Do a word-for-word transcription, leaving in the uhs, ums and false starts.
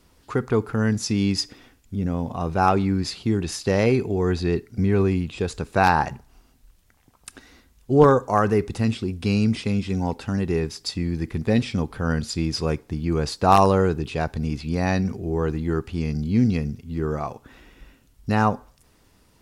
cryptocurrencies, you know, uh, values here to stay, or is it merely just a fad? Or are they potentially game-changing alternatives to the conventional currencies like the U S dollar, the Japanese yen, or the European Union euro? Now,